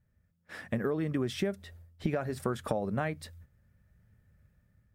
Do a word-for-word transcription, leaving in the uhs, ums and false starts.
And early into his shift, he got his first call of the night.